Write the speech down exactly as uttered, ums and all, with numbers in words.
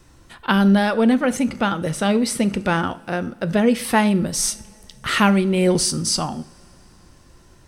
And uh, whenever I think about this, I always think about um, a very famous Harry Nilsson song.